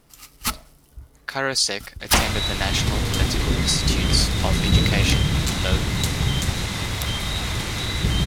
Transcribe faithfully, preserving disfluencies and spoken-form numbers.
Karasek attended the National Political Institutes of Education in London.